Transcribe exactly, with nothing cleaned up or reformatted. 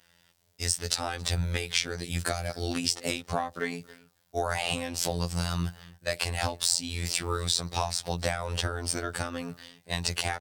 is the time to make sure that you've got at least a property or a handful of them that can help see you through some possible downturns that are coming and to capture